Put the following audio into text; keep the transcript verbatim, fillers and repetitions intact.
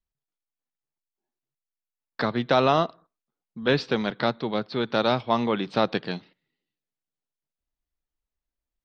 Kapitala beste merkatu batzuetara joango litzateke.